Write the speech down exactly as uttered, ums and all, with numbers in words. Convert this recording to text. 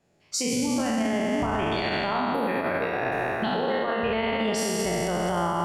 Sitten mun toinen pari kertaa uudella ja sitten tota,